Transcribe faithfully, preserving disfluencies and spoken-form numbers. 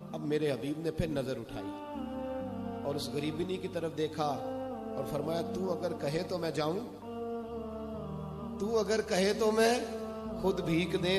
अब मेरे हबीब ने फिर नजर उठाई और उस गरीबिनी की तरफ देखा और फरमाया, तू अगर कहे तो मैं जाऊं, तू अगर कहे तो मैं खुद भीख दे